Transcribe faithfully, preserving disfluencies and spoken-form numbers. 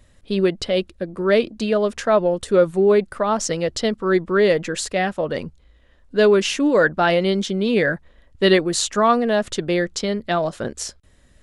He would take a great deal of trouble to avoid crossing a temporary bridge or scaffolding, though assured by an engineer that it was strong enough to bear ten elephants.